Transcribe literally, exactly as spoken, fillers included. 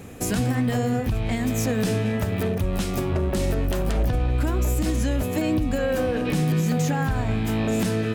some kind of answer. Crosses her fingers and tries